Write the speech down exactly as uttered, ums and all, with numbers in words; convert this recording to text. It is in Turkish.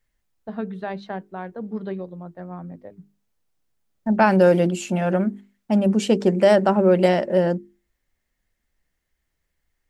Daha güzel şartlarda burada yoluma devam ederim. Ben de öyle düşünüyorum. Hani bu şekilde daha böyle